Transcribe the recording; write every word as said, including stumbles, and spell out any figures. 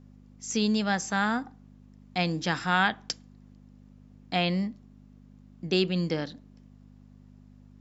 Srinivasa and Jagat and Davinder.